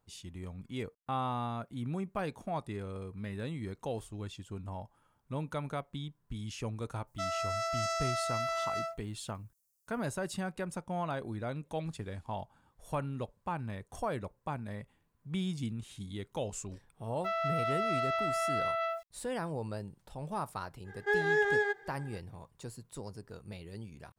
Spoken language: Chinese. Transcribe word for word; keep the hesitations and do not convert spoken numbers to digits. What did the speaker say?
是良药啊。伊每摆看到美人鱼的故事的时阵吼，拢感觉比悲伤搁较悲伤，比悲伤还悲伤。敢会使请检察官来为咱讲一个吼欢乐版的、快乐版的美人鱼的故事？哦，美人鱼的故事哦。虽然我们童话法庭的第一个单元哦，就是做这个美人鱼啦，